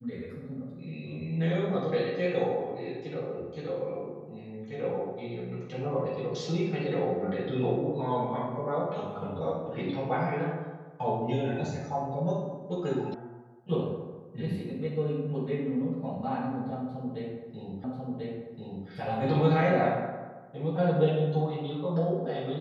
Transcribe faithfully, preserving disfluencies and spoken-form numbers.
để không không Ừm, nếu mà tôi để chế độ chế độ chế độ ừm, chế độ gì trong đó gọi là chế độ sleep hay chế độ mà để tôi ngủ ngon mà không có báo thức, không có hiện thông báo hay đó, hầu như là nó sẽ không có mất bất cứ một nào luôn. Ừ. Thế xịn, bên tôi một đêm nó mất khoảng ba năm phần trăm sau một đêm, Ừ. sau một đêm Ừ. chả làm Nên tôi mới việc. thấy là tôi mới thấy là bên tôi hình như có bốn ngày nghỉ